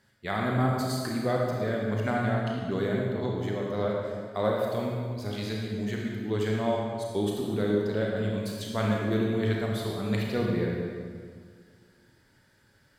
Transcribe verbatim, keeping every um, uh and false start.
Já nemám co skrývat, je možná nějaký dojem toho uživatele, ale v tom zařízení může být uloženo spoustu údajů, které ani on si třeba neuvědomuje, že tam jsou a nechtěl by je.